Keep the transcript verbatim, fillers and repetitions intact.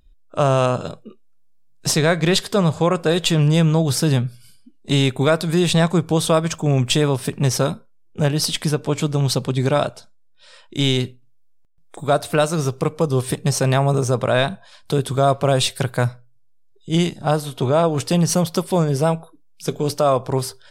А, сега грешката на хората е, че ние много съдим. И когато видиш някой по-слабичко момче в фитнеса, нали, всички започват да му се подиграват. И когато влязах за пръв път в фитнеса, няма да забравя, той тогава правеше крака. И аз до тогава въобще не съм стъпвал, не знам за какво става въпрос.